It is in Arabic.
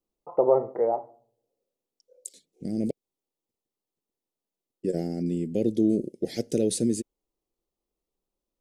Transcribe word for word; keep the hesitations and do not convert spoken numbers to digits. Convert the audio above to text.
بنك يعني. انا ب- يعني برضو، وحتى لو سامي